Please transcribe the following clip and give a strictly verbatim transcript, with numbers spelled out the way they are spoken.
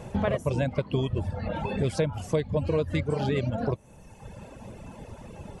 Representa tudo. Eu sempre fui contra o antigo regime.